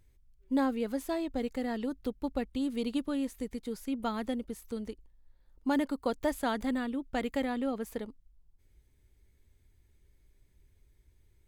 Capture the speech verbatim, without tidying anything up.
నా వ్యవసాయ పరికరాలు తుప్పుపట్టి, విరిగిపోయే స్థితి చూసి బాధనిపిస్తుంది. మనకు కొత్త సాధనాలు, పరికరాలు అవసరం.